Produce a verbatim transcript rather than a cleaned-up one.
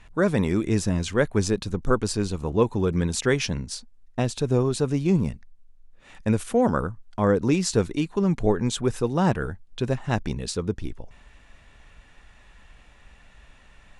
Revenue is as requisite to the purposes of the local administrations as to those of the Union, and the former are at least of equal importance with the latter to the happiness of the people.